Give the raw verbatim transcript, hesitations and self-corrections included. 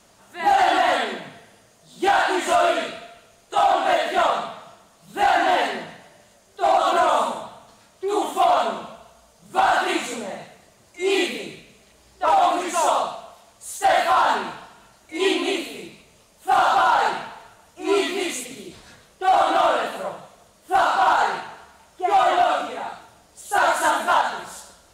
Δέμεν για τη ζωή των παιδιών. Δέμεν τον δρόμο του φόνου. Βαδίζουνε ήδη το χρυσό στεφάνι. Η νύχτη θα πάρει, η δύστιχη τον όλεθρο θα πάρει και ολόκληρα στα ξανθά της